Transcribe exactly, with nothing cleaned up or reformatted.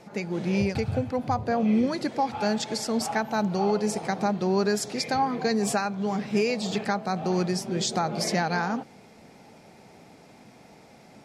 Categoria que cumpre um papel muito importante, que são os catadores e catadoras, que estão organizados numa rede de catadores do estado do Ceará.